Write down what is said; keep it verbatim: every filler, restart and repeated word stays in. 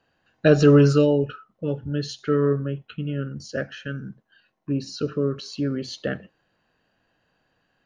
As a result of Mister McKinnon's action, he suffered serious damage.